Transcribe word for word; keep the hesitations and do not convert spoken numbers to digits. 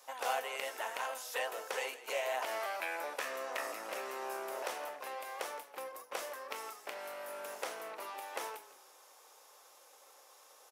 Party in the house, celebrate, yeah.